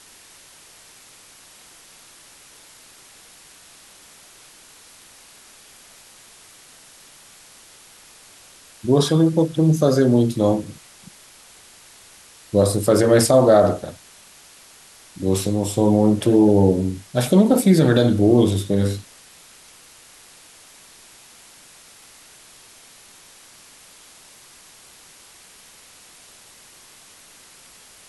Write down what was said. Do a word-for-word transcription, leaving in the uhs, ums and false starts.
Doce eu não costumo fazer muito, não. Gosto de fazer mais salgado, cara. Doce eu não sou muito. Acho que eu nunca fiz, na verdade, bolos, as coisas.